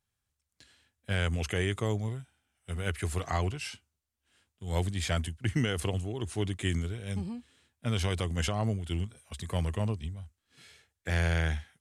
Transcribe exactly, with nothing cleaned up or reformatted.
Uh, moskeeën komen we. We hebben appje voor ouders. Over, die zijn natuurlijk primair verantwoordelijk voor de kinderen. En, mm-hmm. en dan zou je het ook mee samen moeten doen. Als die kan, dan kan dat niet. Maar uh,